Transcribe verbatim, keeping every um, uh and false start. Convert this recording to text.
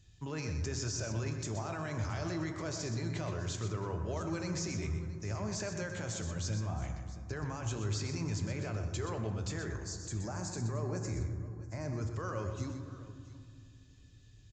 and disassembly to honoring highly requested new colors for their award-winning seating, they always have their customers in mind. Their modular seating is made out of durable materials to last and grow with you. And with Burrow, you